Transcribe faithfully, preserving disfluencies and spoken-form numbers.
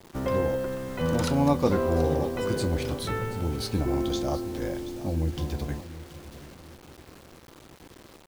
もうその中でこう靴も一つ僕好きなものとしてあって思い切って飛び込む。